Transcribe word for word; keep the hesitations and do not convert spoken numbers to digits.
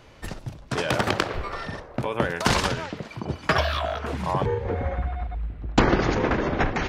Yeah. Both right here. Both right here. On.